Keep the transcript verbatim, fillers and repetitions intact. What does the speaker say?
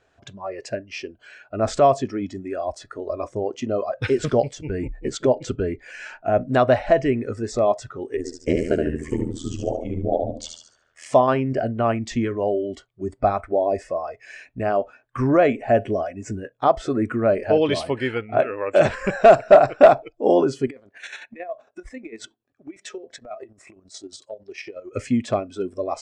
my attention, and I started reading the article, and I thought, you know, it's got to be, it's got to be. Um, now, the heading of this article is, if an influencer is what you want, find a ninety-year-old with bad Wi-Fi. Now, great headline, isn't it? Absolutely great headline. All is forgiven, uh, Roger. All is forgiven. Now, the thing is, we've talked about influencers on the show a few times over the last